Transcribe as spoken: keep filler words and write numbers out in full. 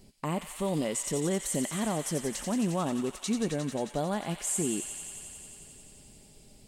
Add fullness to lips in adults over twenty-one with Juvederm Volbella X C.